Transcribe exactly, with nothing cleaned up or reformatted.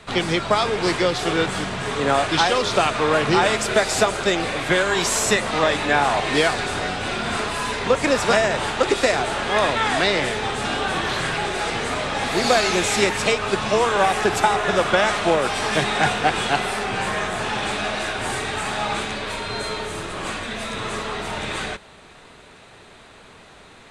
And he probably goes for the, you know, the showstopper right here. I expect something very sick right now. Yeah. Look at his head. Look at that. Oh, man. We might even see it take the quarter off the top of the backboard.